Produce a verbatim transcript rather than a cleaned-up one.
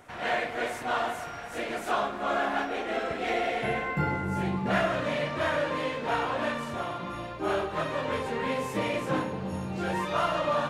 Merry Christmas, sing a song for a happy new year. Sing merrily, merrily, loud and strong. Welcome the wintry season. Just follow on